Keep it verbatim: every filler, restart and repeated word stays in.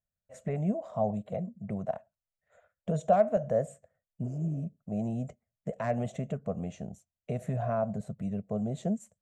explain you how we can do that. To start with this, we need the administrator permissions. If you have the superior permissions,